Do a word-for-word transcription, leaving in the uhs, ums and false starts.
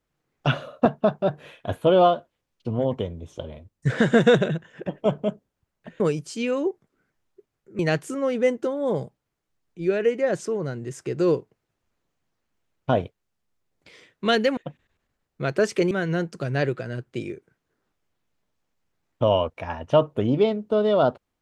あ、それは、ちょっと盲点でしたね。もう一応、夏のイベントも言われりゃそうなんですけど、はい。まあでも、まあ確かにまあなんとかなるかなっていう。そうか。ちょっとイベントでは